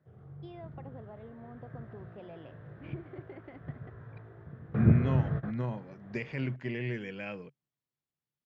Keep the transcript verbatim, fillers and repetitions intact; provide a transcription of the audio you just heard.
Para salvar el mundo con tu ukelele. No, no, deja el ukelele de lado.